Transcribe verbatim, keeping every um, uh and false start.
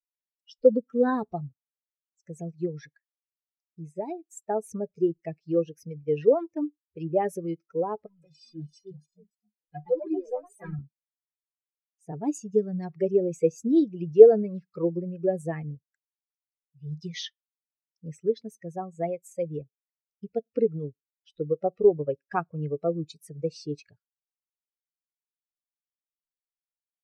чтобы к лапам, сказал ежик. И заяц стал смотреть, как ежик с медвежонком привязывают к лапам дощечки. Потом вылезал сам. Сова сидела на обгорелой сосне и глядела на них круглыми глазами. «Видишь?» — неслышно сказал заяц сове и подпрыгнул, чтобы попробовать, как у него получится в дощечках.